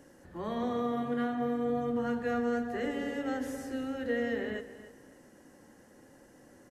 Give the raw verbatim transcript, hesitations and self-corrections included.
Om Namo Bhagavate Vasudevaya.